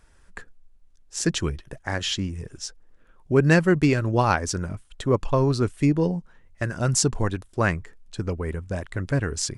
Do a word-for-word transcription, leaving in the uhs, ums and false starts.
situated as she is, would never be unwise enough to oppose a feeble and unsupported flank to the weight of that confederacy.